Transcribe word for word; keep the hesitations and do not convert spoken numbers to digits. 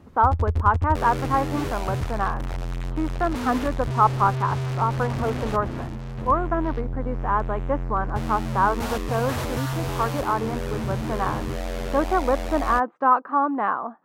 yourself with podcast advertising from Libsyn Ads. Choose from hundreds of top podcasts offering host endorsements, or run a reproduced ad like this one across thousands of shows to reach your target audience with Libsyn Ads. Go to libsyn ads dot com now.